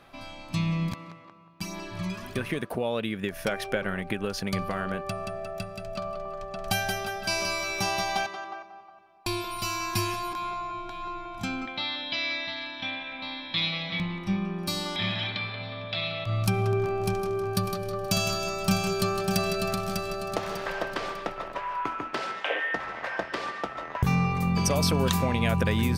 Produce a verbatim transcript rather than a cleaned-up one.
You'll hear the quality of the effects better in a good listening environment. It's also worth pointing out that I use